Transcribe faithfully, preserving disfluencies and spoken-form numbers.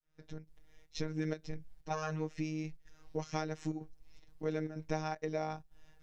شرذمة طعنوا فيه وخالفوه، ولما انتهى إلى